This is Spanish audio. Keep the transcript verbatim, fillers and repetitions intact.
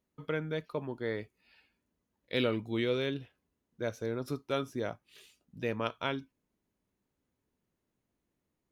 sorprende es como que el orgullo de él de hacer una sustancia de más alta